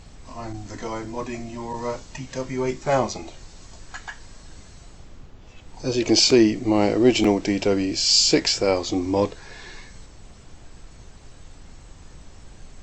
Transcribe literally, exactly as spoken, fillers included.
I'm the guy modding your uh, D W eight thousand. As you can see, my original D W six thousand mod